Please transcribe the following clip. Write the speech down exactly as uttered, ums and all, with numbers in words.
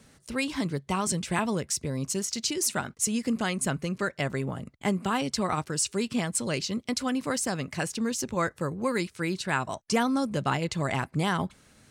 three hundred thousand travel experiences to choose from, so you can find something for everyone. And Viator offers free cancellation and twenty-four seven customer support for worry-free travel. Download the Viator app now